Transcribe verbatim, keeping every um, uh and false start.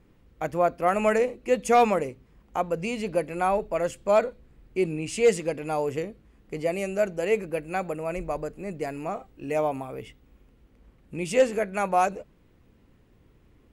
अथवा त्रण मळे के छ मळे आ बधी ज घटनाओं परस्पर ए निशेष घटनाओं छे के जेनी अंदर दरेक घटना बनवानी बाबतने ध्यान में लेवामां आवे छे। निशेष घटना बाद